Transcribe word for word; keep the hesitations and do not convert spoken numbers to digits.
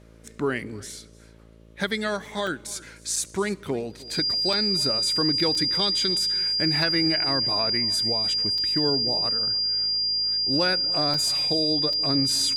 brings. Having our hearts sprinkled to cleanse us from a guilty conscience, and having our bodies washed with pure water. Let us hold unswerving